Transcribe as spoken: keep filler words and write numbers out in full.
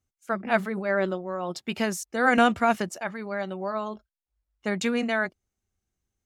from everywhere in the world, because there are nonprofits everywhere in the world. They're doing their